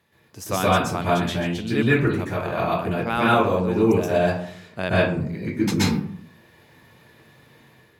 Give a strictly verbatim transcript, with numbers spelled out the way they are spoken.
the science, science of climate change, change deliberately covered it up, and I ploughed on with all of their um,